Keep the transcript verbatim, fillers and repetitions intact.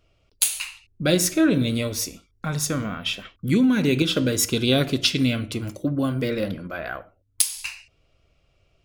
Baiskeli ni nyeusi, alisema Asha. Juma aliegesha baiskeli yake chini ya mti mkubwa mbele ya nyumba yao.